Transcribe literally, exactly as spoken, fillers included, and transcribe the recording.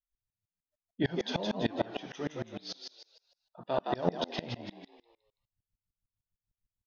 You have told me about your dreams, about the old king.